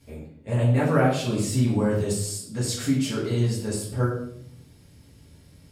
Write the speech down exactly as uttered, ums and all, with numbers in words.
And I never actually see where this, this creature is, this per